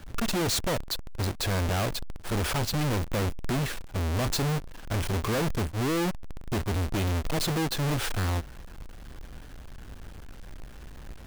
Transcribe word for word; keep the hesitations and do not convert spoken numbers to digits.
Prettier spot, as it turned out, for the fattening of both beef and mutton, and for the growth of wool, it would have been impossible to have found.